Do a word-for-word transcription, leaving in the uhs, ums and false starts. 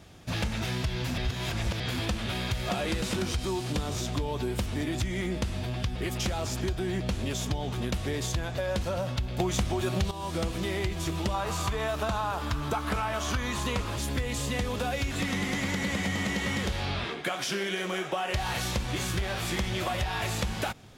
А если ждут нас годы впереди, и в час беды не смолкнет песня эта, пусть будет много в ней тепла и света, до края жизни с песнею дойди. Как жили мы, борясь, и смерти не боясь,